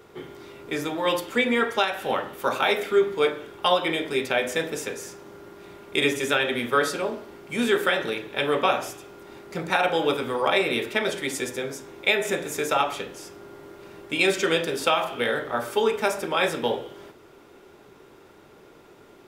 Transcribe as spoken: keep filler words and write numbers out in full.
is the world's premier platform for high-throughput oligonucleotide synthesis. It is designed to be versatile, user-friendly, and robust, compatible with a variety of chemistry systems and synthesis options. The instrument and software are fully customizable